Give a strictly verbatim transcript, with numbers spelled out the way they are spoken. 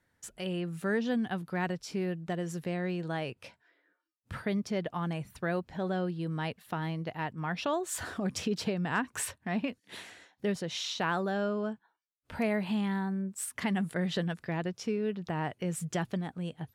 It's a version of gratitude that is very like printed on a throw pillow you might find at Marshall's or T J Maxx, right? There's a shallow prayer hands kind of version of gratitude that is definitely a